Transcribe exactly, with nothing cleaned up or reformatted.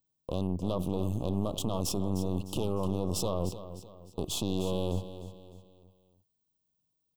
and lovely and much nicer than the Kira on the other side. But she uh,